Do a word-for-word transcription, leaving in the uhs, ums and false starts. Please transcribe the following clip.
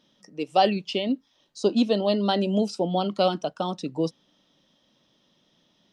the value chain. So even when money moves from one current account, it goes